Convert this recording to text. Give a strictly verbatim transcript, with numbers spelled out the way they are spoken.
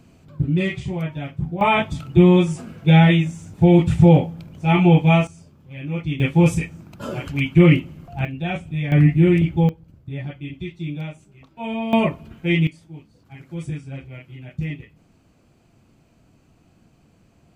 to make sure that what those guys fought for, some of us were not in the forces, but we joined. And that's the rhetorical they have been teaching us in all training schools and courses that we have been attended.